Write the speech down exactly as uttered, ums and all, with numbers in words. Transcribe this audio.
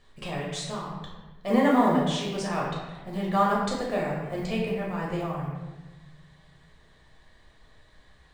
The carriage stopped, and in a moment she was out and had gone up to the girl and taken her by the arm.